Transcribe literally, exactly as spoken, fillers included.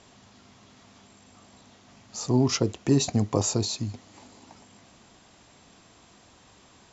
слушать песню пососи